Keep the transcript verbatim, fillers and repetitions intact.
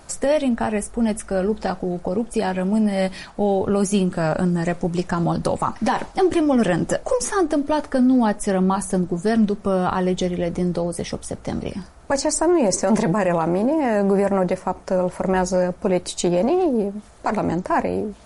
Stări în care spuneți că lupta cu corupția rămâne o lozincă în Republica Moldova. Dar, în primul rând, cum s-a întâmplat că nu ați rămas în guvern după alegerile din douăzeci și opt septembrie? Aceasta nu este o întrebare la mine. Guvernul, de fapt, îl formează politicienii, parlamentarii,